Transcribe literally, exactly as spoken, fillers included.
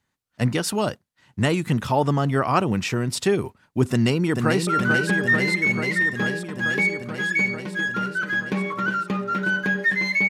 And guess what? Now you can call them on your auto insurance too with the Name Your Price Your Price Your Price Your Price Your Price Your Price Your Price Your Price.